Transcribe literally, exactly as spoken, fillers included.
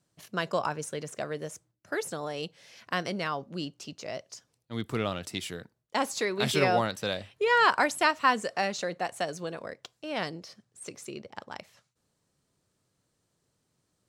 Michael obviously discovered this personally, um, and now we teach it. And we put it on a t-shirt. That's true. We I should have worn it today. Yeah. Our staff has a shirt that says win at work and succeed at life.